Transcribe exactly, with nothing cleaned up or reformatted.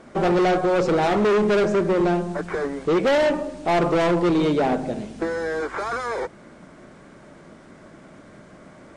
बंगला को सलाम मेरी तरफ से देना। अच्छा जी, ठीक है, और दुआओं के लिए याद करें।